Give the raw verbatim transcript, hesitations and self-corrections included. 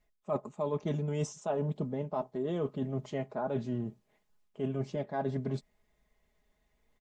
Fa- Falou que ele não ia se sair muito bem no papel, que ele não tinha cara de, que ele não tinha cara de Bruce.